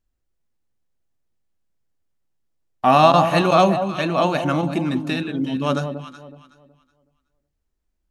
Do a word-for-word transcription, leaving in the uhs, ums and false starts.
اه، حلو قوي، حلو قوي، احنا ممكن ننتقل للموضوع ده.